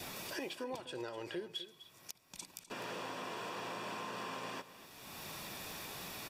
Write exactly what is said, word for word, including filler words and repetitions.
Thanks for watching that one, Tubes.